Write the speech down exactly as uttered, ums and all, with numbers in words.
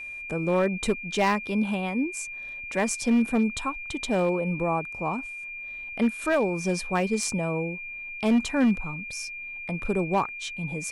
The Lord took Jack in hands, dressed him from top to toe in broadcloth, and frills as white as snow, and turn-pumps, and put a watch in his